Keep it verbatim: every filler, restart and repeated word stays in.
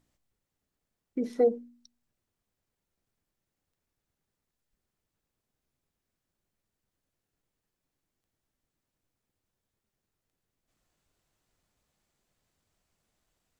Sì, sì.